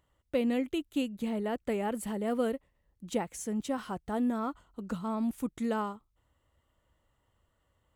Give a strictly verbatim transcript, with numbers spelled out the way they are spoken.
Penalty kick घ्यायला तयार झाल्यावर जॅक्सनच्या हातांना घाम फुटला.